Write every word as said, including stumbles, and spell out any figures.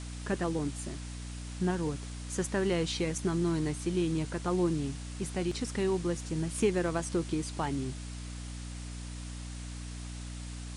Каталонцы. Народ, составляющий основное население Каталонии, исторической области на северо-востоке Испании.